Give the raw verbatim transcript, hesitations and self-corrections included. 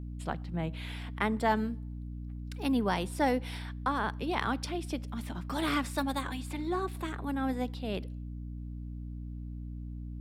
it's like to me. And um, anyway, so uh, yeah, I tasted, I thought, I've got to have some of that. I used to love that when I was a kid.